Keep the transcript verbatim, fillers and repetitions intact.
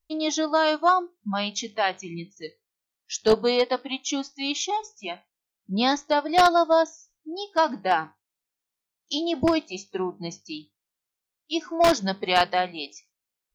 И не желаю вам, мои читательницы, чтобы это предчувствие счастья не оставляло вас никогда. И не бойтесь трудностей. Их можно преодолеть.